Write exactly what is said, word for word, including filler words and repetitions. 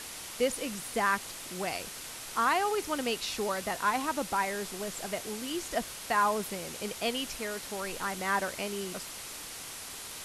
this exact way. I always want to make sure that I have a buyer's list of at least a thousand in any territory I'm at or any